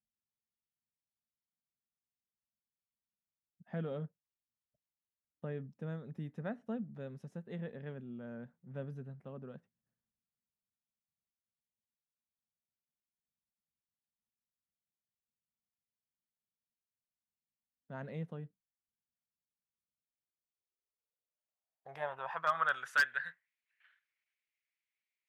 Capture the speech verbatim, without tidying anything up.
حلو قوي. طيب تمام، انت تابعتي طيب مسلسلات ايه غير غير ذا ريزيدنت لغايه دلوقتي؟ عن ايه طيب؟ جامد، أنا بحب عموما الستايل ده.